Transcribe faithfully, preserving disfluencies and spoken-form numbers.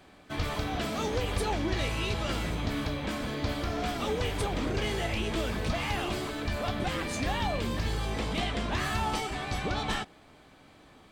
Oh, we don't really even. Oh, we don't really even care about you. Get out of my